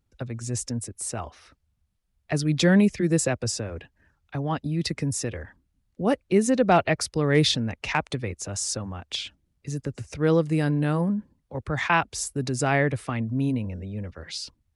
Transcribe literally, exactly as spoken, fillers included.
of existence itself. As we journey through this episode, I want you to consider, what is it about exploration that captivates us so much? Is it that the thrill of the unknown, or perhaps the desire to find meaning in the universe?